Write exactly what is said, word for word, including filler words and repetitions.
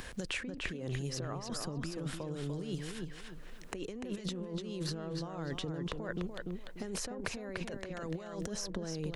The tree peonies are also beautiful in leaf. The individual leaves are large and important, and so carried that they are well displayed.